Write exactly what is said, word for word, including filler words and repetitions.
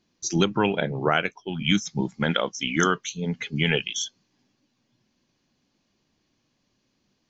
liberal and radical youth movement of the European Communities.